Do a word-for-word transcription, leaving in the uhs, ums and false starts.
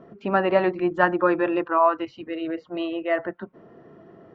tutti i materiali utilizzati poi per le protesi, per i pacemaker, per tutti